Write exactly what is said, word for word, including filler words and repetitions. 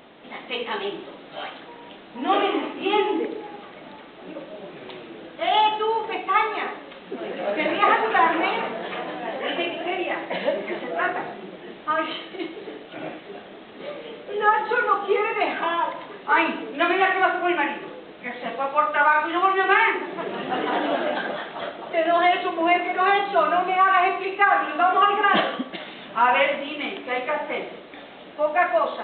Testamento. No me entiendes. ¡Eh, tú, pestaña! ¿Querrías ayudarme? ¿De seria? ¿De qué se trata? ¡Ay! Nacho no quiere dejar. ¡Ay! No me digas que vas con el marido. Que se fue por trabajo y no volvió más. ¿Qué nos has hecho, mujer? ¿Qué nos has hecho? No me hagas explicarlo. Vamos al grano. A ver, dime, ¿qué hay que hacer? Poca cosa.